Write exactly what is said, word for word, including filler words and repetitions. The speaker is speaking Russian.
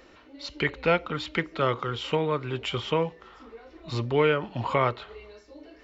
спектакль спектакль соло для часов с боем мхат